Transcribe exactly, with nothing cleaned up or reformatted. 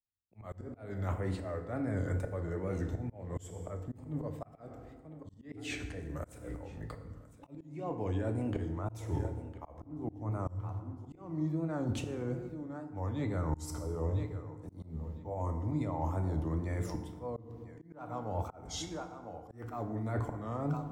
اومده برای نهایی کردن انتقادی بازیکن با اونو صحبت میکنه و فقط یک قیمت اعلام میکنه. یا باید این قیمت رو قبول بکنم یا میدونن که ماریا گرانوفسکایا این بانوی آهن دنیای فوتبال این رقم آخرش. یه قبول نکنن